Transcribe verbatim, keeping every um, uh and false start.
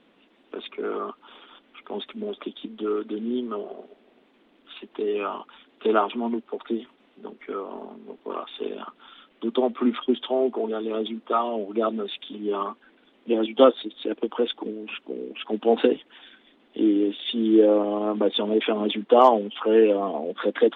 parce que je pense que bon, cette équipe de, de Nîmes, c'était, c'était largement notre portée. Donc, euh, donc voilà, c'est d'autant plus frustrant qu'on regarde les résultats, on regarde ce qu'il y a. Les résultats, c'est, c'est à peu près ce qu'on, ce qu'on, ce qu'on pensait. Et si, euh, bah, si on avait fait un résultat, on serait, euh, on serait très